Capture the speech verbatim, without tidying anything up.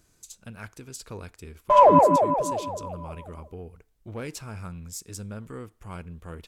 an activist collective which holds two positions on the Mardi Gras board. Wei Tai Hungs is a member of Pride and Protest,